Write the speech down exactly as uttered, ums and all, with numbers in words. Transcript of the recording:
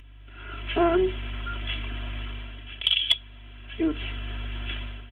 on, shoot.